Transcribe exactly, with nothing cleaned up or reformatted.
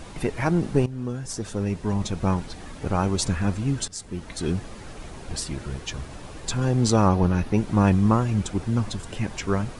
If it hadn't been mercifully brought about that I was to have you to speak to, pursued Rachel, times are when I think my mind would not have kept right.